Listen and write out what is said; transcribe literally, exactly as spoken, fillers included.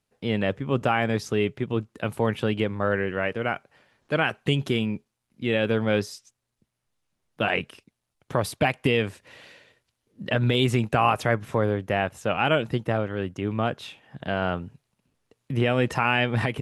You know, people die in their sleep. People unfortunately get murdered, right? They're not they're not thinking, you know, their most like prospective, amazing thoughts right before their death. So I don't think that would really do much. Um, the only time I can